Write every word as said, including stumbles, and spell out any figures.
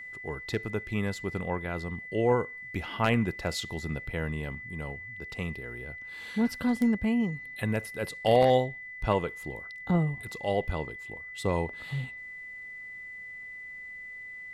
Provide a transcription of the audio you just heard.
or tip of the penis with an orgasm, or behind the testicles in the perineum, you know, the taint area. What's causing the pain? And that's that's all pelvic floor. Oh. It's all pelvic floor. So